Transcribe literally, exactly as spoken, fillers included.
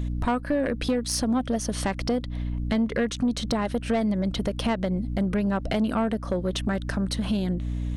Parker appeared somewhat less affected and urged me to dive at random into the cabin and bring up any article which might come to hand.